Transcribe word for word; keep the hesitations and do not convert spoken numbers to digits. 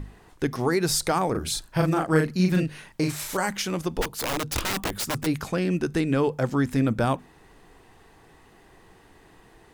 The greatest scholars have not read even a fraction of the books on the topics that they claim that they know everything about.